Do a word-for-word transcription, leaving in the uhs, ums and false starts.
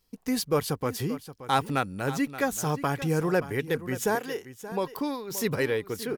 तीस वर्षपछि आफ्ना नजिकका सहपाठीहरूलाई भेट्ने विचारले म खुसी भइरहेको छु।